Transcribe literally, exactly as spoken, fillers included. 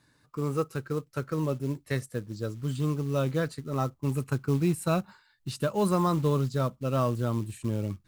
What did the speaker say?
aklınıza takılıp takılmadığını test edeceğiz. Bu jingle'lar gerçekten aklınıza takıldıysa işte o zaman doğru cevapları alacağımı düşünüyorum.